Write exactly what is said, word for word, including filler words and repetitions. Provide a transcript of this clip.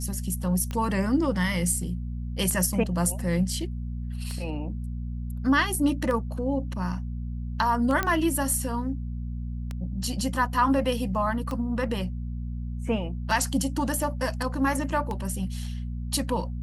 pessoas que estão explorando, né, esse, esse assunto Sim, bastante. sim. Mas me preocupa a normalização de, de tratar um bebê reborn como um bebê. Sim. Eu acho que de tudo esse é, o- é o que mais me preocupa, assim. Tipo,